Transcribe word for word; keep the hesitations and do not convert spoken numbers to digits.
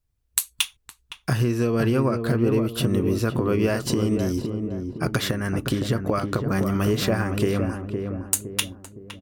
Ah'eizooba ry'orwakabiri ebicu nibiza kuba byakyendire akashana nikiija kwaka bwanyima y'eshaaha nk'emwe.